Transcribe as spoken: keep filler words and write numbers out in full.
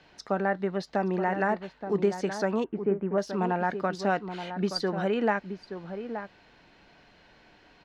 करलार व्यवस्था मिलालार उद्देश्यसँगै इसे दिवस मनालार गर्छ। विश्वभरि लाख विश्वभरि लाख